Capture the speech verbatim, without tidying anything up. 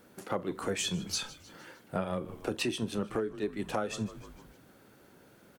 Public questions. Uh, petitions and approved deputation.